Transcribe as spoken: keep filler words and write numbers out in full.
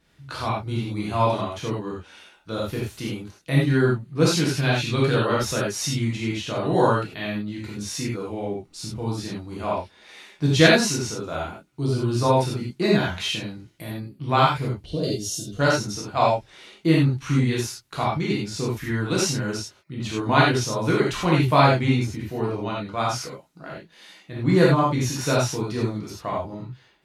co- meeting we held on October the fifteenth. And your listeners can actually look at our website, c u g h dot org, and you can see the whole symposium we held. The genesis of that was a result of the inaction and lack of place and presence of health in previous C O P meetings. So for your listeners, we need to remind ourselves there were twenty-five meetings before the one in Glasgow, right? And we have not been successful at dealing with this problem.